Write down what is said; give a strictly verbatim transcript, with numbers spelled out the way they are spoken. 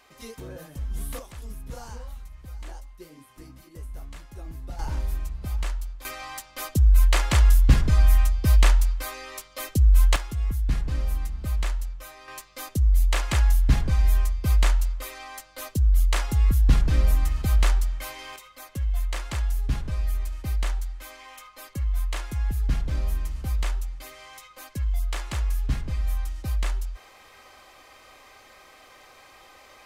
Et ouais, nous sortons ce bar. La dance, baby, laisse ta putain de barre.